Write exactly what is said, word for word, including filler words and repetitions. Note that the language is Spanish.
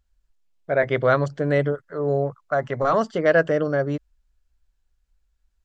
para que podamos tener, uh, para que podamos llegar a tener una vida